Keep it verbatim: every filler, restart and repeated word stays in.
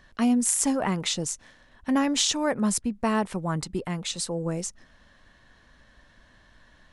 I am so anxious, and I am sure it must be bad for one to be anxious always.